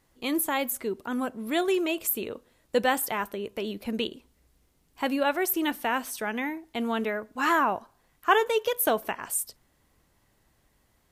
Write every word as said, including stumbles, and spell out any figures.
inside scoop on what really makes you the best athlete that you can be. Have you ever seen a fast runner and wonder, wow, how did they get so fast?